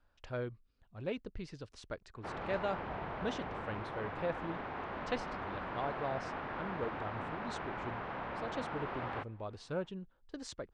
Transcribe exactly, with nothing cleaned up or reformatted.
home, I laid the pieces of the spectacles together, measured the frames very carefully, tested the left eyeglass, and wrote down a full description, such as would have been given by the surgeon to the spectacle.